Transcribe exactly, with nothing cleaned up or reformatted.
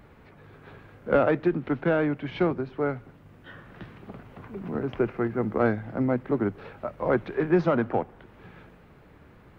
Uh, I didn't prepare you to show this. Where, where is that, for example? I, I might look at it. Uh, oh, it. It is not important.